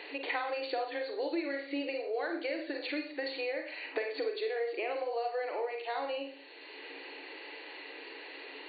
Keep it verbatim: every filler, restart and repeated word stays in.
The county shelters will be receiving warm gifts and treats this year thanks to a generous animal lover in Horry County.